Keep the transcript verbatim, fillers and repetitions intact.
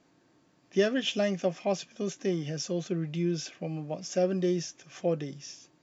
the average length of hospital stay has also reduced from about seven days to four days